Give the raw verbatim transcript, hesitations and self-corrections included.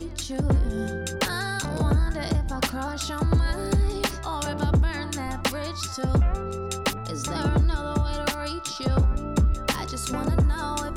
you. I wonder if I cross your mind, or if I burn that bridge too. Is there another way to reach you? I just wanna know if